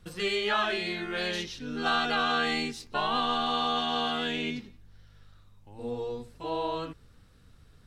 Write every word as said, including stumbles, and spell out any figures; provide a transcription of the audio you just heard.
The Irish lad I spied, oh, for